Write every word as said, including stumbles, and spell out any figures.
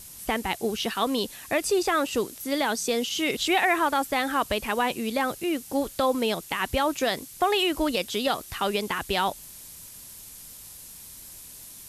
三百五十毫米。而气象署资料显示，十月二号到三号北台湾雨量预估都没有达标准，风力预估也只有桃园达标。